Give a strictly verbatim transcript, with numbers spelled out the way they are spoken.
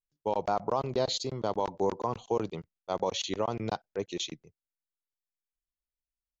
با ببران گشتیم و با گرگان خوردیم و با شیران نعره کشیدیم